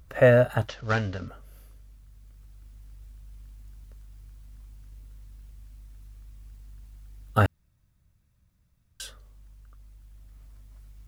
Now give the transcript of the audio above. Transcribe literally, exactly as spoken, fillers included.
Pair at random. I